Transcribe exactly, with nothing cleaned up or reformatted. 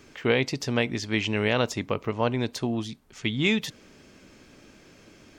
created to make this vision a reality by providing the tools for you to